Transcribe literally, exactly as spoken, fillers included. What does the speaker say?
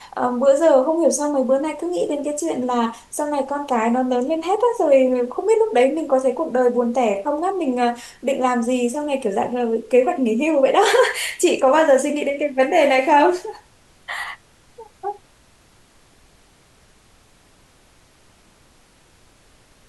Ờ, bữa giờ không hiểu sao mấy bữa nay cứ nghĩ đến cái chuyện là sau này con cái nó lớn lên hết á, rồi không biết lúc đấy mình có thấy cuộc đời buồn tẻ không á, mình à, định làm gì sau này, kiểu dạng là kế hoạch nghỉ hưu vậy đó. Chị có bao giờ suy nghĩ đến cái vấn đề này không?